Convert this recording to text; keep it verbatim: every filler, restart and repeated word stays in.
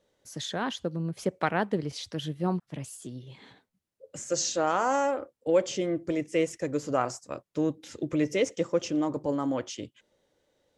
США, чтобы мы все порадовались, что живем в России? США очень полицейское государство. Тут у полицейских очень много полномочий.